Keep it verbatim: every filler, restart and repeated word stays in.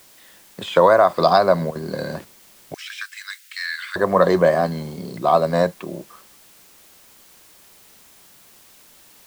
الشوارع في العالم وال والشاشات هناك حاجة مرعبة يعني، الإعلانات و